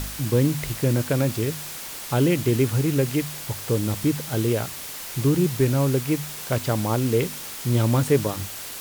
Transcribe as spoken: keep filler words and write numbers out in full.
ᱵᱟᱹᱧ ᱴᱷᱤᱠᱟᱹᱱ ᱟᱠᱟᱱᱟ ᱡᱮ ᱟᱞᱮ ᱰᱮᱞᱤᱵᱷᱟᱨᱤ ᱞᱟᱹᱜᱤᱫ ᱚᱠᱛᱚ ᱱᱟᱹᱯᱤᱛ ᱟᱞᱮᱭᱟᱜ ᱫᱩᱨᱤᱵ ᱵᱮᱱᱟᱣ ᱞᱟᱹᱜᱤᱫ ᱠᱟᱸᱪᱟ ᱢᱟᱞ ᱞᱮ ᱧᱟᱢᱟ ᱥᱮ ᱵᱟᱝ ᱾